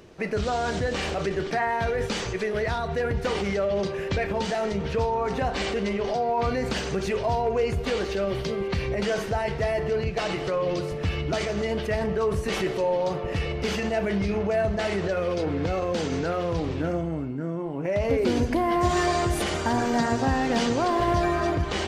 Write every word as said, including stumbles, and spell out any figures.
I've been to London, I've been to Paris, even way out there in Tokyo, back home down in Georgia, to New Orleans, but you always steal the show. And just like that, girl, you got me froze, like a Nintendo sixty-four. If you never knew, well, now you know. No, no, no, no, hey. Girls all over the world.